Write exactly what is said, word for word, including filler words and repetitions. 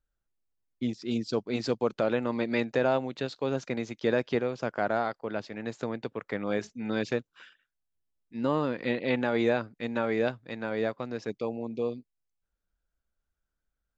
ins- inso- insoportable, no me, me he enterado de muchas cosas que ni siquiera quiero sacar a, a colación en este momento porque no es, no es el, no, en, en Navidad, en Navidad, en Navidad cuando esté todo el mundo,